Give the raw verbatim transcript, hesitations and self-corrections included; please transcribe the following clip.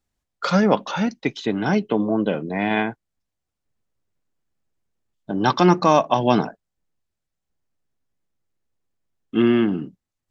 彼は帰ってきてないと思うんだよね。なかなか会わない。うん。